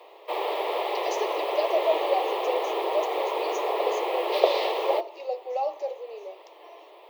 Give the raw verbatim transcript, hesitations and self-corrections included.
Aquesta activitat ha perdurat fins als dos-tres bis amb la sincronia de la font i la coral carbonina.